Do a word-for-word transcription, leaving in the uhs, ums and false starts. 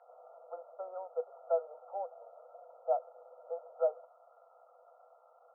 we feel that it's very important that this great